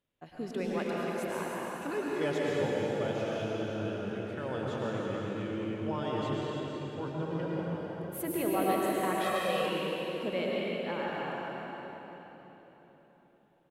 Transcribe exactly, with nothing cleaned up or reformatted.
Uh, who's doing what to fix that? Can I ask a bold question? Caroline starting with you. Why is it important that we have one? Cynthia Lovitz actually put it